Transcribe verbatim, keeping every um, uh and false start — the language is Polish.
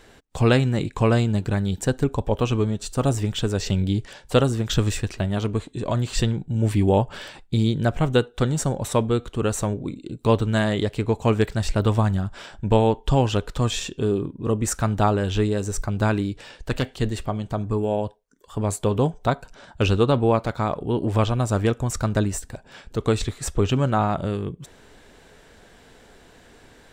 kolejne i kolejne granice tylko po to, żeby mieć coraz większe zasięgi, coraz większe wyświetlenia, żeby o nich się mówiło i naprawdę to nie są osoby, które są godne jakiegokolwiek naśladowania, bo to, że ktoś y, robi skandale, żyje ze skandali, tak jak kiedyś pamiętam było chyba z Dodą, tak? Że Doda była taka uważana za wielką skandalistkę. Tylko jeśli spojrzymy na... Y,